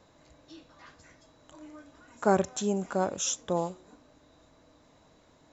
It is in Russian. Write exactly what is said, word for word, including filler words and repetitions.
картинка что